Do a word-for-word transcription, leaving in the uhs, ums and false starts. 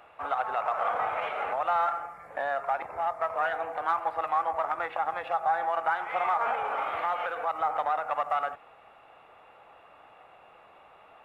मौला कारी साहब का सहाय हम तमाम मुसलमानों पर हमेशा हमेशा कायम और दायम फरमा। अल्लाह तबारक व तआला